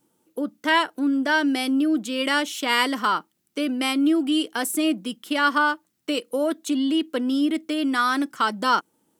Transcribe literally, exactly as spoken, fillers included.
उत्थै उं'दा मेन्यू जेह्ड़ा शैल हा ते मेन्यू गी असें दिक्खेआ हा ते ओह् चिल्ली पनीर ते नान खाद्धा